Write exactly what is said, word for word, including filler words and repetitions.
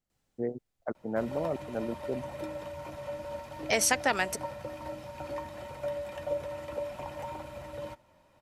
Sí, al final no, al final del tiempo. Exactamente.